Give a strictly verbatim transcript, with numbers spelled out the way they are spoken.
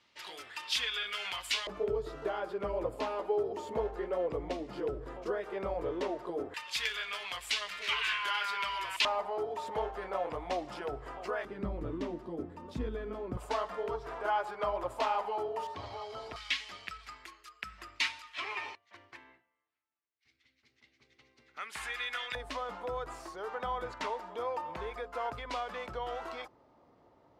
Chilling on my front porch, dodging all the five oh, smoking on the mojo, drinking on the loco. Chilling on my front porch, dodging all the five oh, smoking on the mojo, drinking on the loco. Chilling on the front porch, dodging all the five ohs. I'm sitting on the front porch, serving all this coke dope. Nigga talking about they gon' kick.